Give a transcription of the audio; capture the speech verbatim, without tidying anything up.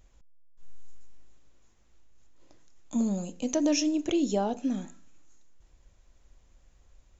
ой это даже неприятно